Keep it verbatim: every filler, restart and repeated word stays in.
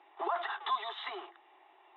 What do you see?